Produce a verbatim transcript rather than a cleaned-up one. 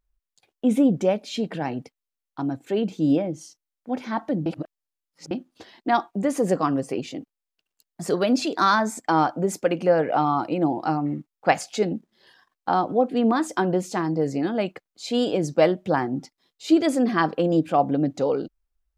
"Is he dead?" she cried. "I'm afraid he is." "What happened?" Now, this is a conversation. So when she asks uh, this particular, uh, you know, um, question, uh, what we must understand is, you know, like she is well planned. She doesn't have any problem at all.